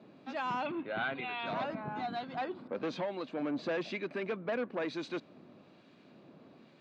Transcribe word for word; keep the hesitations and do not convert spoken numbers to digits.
Job. Yeah, I need yeah. a job. Yeah, that'd be, I would... But this homeless woman says she could think of better places to...